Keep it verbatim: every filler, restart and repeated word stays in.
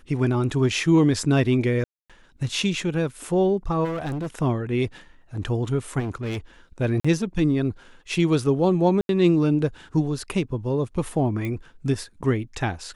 He went on to assure Miss Nightingale that she should have full power and authority, and told her frankly that in his opinion she was the one woman in England who was capable of performing this great task.